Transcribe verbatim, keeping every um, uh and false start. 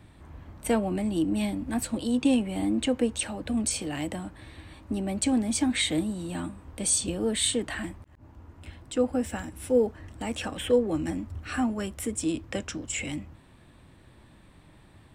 在我们里面，那从伊甸园就被挑动起来的，你们就能像神一样的邪恶试探，就会反复来挑唆我们捍卫自己的主权。